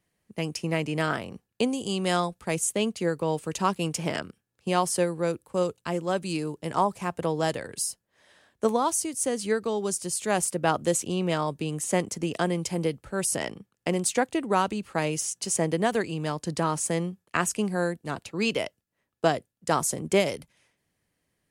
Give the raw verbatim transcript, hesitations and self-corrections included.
nineteen ninety-nine. In the email, Price thanked Yergel for talking to him. He also wrote, quote, "I love you," in all capital letters. The lawsuit says Yergel was distressed about this email being sent to the unintended person and instructed Robbie Price to send another email to Dawson asking her not to read it. But Dawson did.